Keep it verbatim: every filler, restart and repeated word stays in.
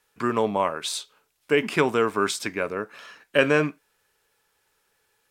Bruno Mars. They kill their verse together. And then